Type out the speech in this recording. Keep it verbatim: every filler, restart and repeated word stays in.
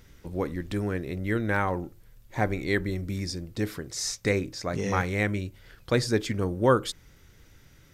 of what you're doing, and you're now having Airbnbs in different states like yeah. Miami, places that you know works.